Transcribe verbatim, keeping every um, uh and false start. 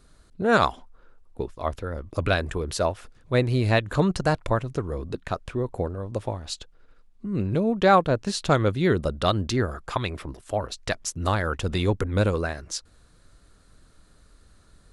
"Now," quoth Arthur a bland to himself, when he had come to that part of the road that cut through a corner of the forest, "no doubt at this time of year the dun deer are coming from the forest depths nigher to the open meadow lands."